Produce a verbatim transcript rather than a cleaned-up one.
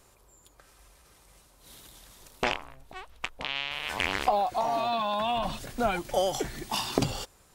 Oh, oh, no. Oh.